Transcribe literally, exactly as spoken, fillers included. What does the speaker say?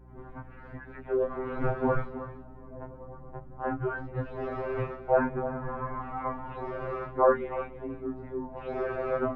Guardian